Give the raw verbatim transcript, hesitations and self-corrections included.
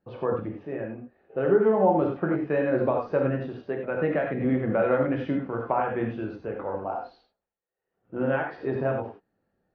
for it to be thin. The original one was pretty thin, it was about seven inches thick, but I think I can do even better. I'm going to shoot for five inches thick or less. The next is to have a